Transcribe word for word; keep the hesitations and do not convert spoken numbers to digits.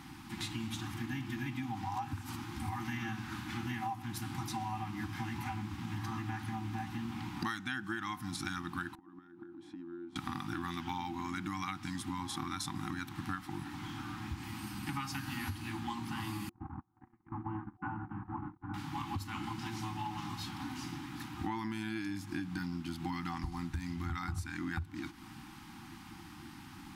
scheme stuff, do they do they do a lot? Are they a, are they an offense that puts a lot on your plate, kind of mentally back on the back end? Right, they're a great offense. They have a great quarterback, great receivers. Uh, they run the ball well. They do a lot of things well, so that's something that we have to prepare for. If I said you have to do one thing to win Saturday, what was that one thing above all else? Well, I mean, it, it doesn't just boil down to one thing, but I'd say we have to be a